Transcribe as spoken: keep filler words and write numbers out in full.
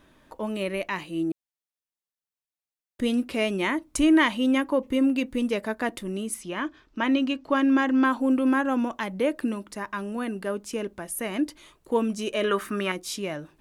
ong'ere ahinya. Piny Kenya tin ahinya kopim gi pinje kaka Tunisia manigi kwan mar mahundu maromo adek nukta ang'wen gi auchiel pasent kuom ji eluf mia achiel.